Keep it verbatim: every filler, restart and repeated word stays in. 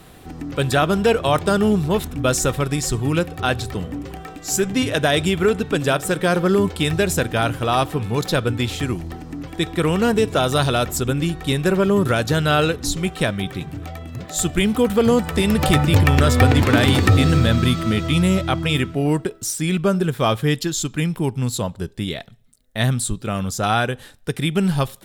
ਪੰਜਾਬ ਅੰਦਰ ਔਰਤਾਂ ਨੂੰ ਮੁਫਤ ਬੱਸ ਸਫ਼ਰ ਦੀ ਸਹੂਲਤ ਅੱਜ ਤੋਂ। ਸਿੱਧੀ ਅਦਾਇਗੀ ਵਿਰੁੱਧ ਪੰਜਾਬ ਸਰਕਾਰ ਵੱਲੋਂ ਕੇਂਦਰ ਸਰਕਾਰ ਖਿਲਾਫ ਮੋਰਚਾਬੰਦੀ ਸ਼ੁਰੂ ਤੇ ਕਰੋਨਾ ਦੇ ਤਾਜ਼ਾ ਹਾਲਾਤ ਸੰਬੰਧੀ ਕੇਂਦਰ ਵੱਲੋਂ ਰਾਜਾਂ ਨਾਲ ਸਮੀਖਿਆ ਮੀਟਿੰਗ। ਸੁਪਰੀਮ ਕੋਰਟ ਵੱਲੋਂ ਤਿੰਨ ਖੇਤੀ ਕਾਨੂੰਨਾਂ ਸੰਬੰਧੀ ਬਣਾਈ ਤਿੰਨ ਮੈਂਬਰੀ ਕਮੇਟੀ ਨੇ ਆਪਣੀ ਰਿਪੋਰਟ ਸੀਲਬੰਦ ਲਿਫਾਫੇ 'ਚ ਸੁਪਰੀਮ ਕੋਰਟ ਨੂੰ ਸੌਂਪ ਦਿੱਤੀ ਹੈ। ਅਹਿਮ ਸੂਤਰਾਂ ਅਨੁਸਾਰ ਤਕਰੀਬਨ ਹਫ਼ਤੇ